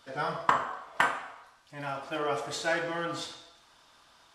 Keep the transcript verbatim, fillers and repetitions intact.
They're done. And I'll clear off the sideburns.